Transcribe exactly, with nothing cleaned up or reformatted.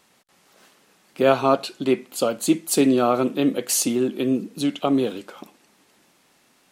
Gerhard lebt seit siebzehn Jahren im Exil in Südamerika.